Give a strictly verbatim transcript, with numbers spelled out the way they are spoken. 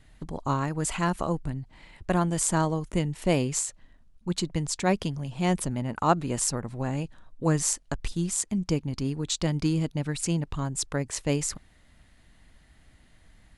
The eye was half open, but on the sallow, thin face, which had been strikingly handsome in an obvious sort of way, was a peace and dignity which Dundee had never seen upon Sprague's face.